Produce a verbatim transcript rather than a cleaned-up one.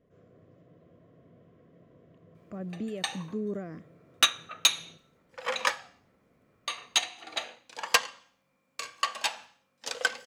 Побег, дура.